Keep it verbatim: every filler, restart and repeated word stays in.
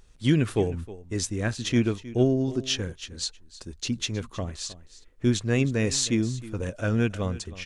Uniform is the attitude of all the churches to the teaching of Christ, whose name they assume for their own advantage.